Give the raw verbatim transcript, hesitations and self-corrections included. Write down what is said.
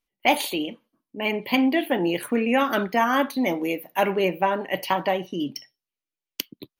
Felly, mae'n penderfynu chwilio am dad newydd ar wefan y Tadau Hud.